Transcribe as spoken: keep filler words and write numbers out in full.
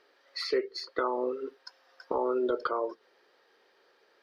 Sits down on the couch.